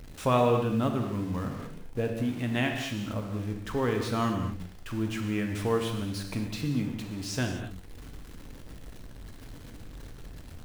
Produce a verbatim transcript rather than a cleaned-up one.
followed another rumor that the inaction of the victorious army, to which reinforcements continued to be sent,